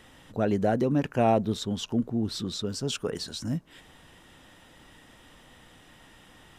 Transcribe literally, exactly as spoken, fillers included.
Qualidade é o mercado, são os concursos, são essas coisas, né?